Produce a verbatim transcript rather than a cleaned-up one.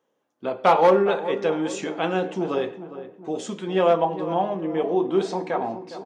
La parole est à Monsieur Alain Tourret, pour soutenir l'amendement numéro deux cent quarante.